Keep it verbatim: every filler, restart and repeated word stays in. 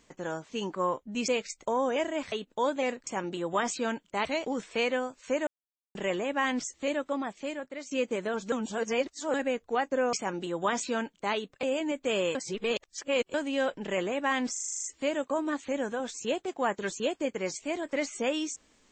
cinco, Dissect, org, Other, Sambiwation, Tag, U cero, cero, Relevance, cero coma cero tres siete dos Dunsozer, nueve cuatro, Sambiwation, Type, Ent, Sibe, Ske, Audio, Relevance, cero coma cero dos siete cuatro siete tres cero tres seis,